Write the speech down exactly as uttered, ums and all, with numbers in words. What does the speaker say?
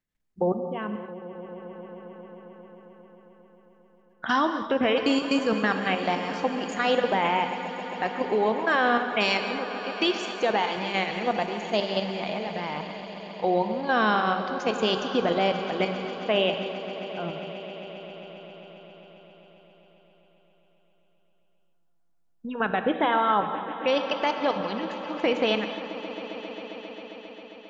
bốn trăm. Không, tôi thấy đi đi giường nằm này là không bị say đâu bà. Bà cứ uống uh, nè, có một cái tips cho bà nha. Nếu mà bà đi xe như vậy á là bà uống ờ, thuốc xe xe trước khi bà lên bà lên xe. Ờ. Nhưng mà bà biết sao không, cái cái tác dụng của nước thuốc xe xe này